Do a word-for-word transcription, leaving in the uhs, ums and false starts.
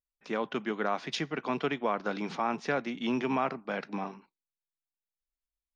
autobiografici per quanto riguarda l'infanzia di Ingmar Bergman.